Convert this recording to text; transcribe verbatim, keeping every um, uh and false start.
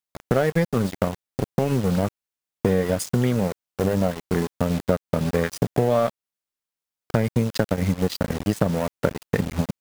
プライベートの時間ほとんどなくて、休みも取れないという感じだったんで、そこは大変っちゃ大変でしたね。時差もあったりして、日本